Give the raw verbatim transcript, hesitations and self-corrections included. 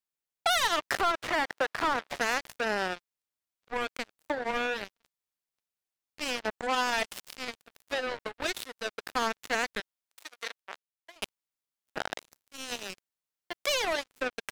I'll contact the contracts I'm working for and being obliged to fulfill the wishes of the contract are two different things. I see the dealings of the